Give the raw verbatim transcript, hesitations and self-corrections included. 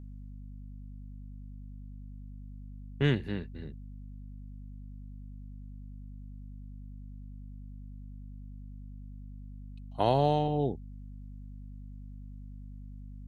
うんうんうん。ああ。